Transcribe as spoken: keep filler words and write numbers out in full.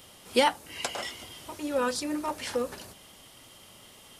Yep. What were you arguing about before?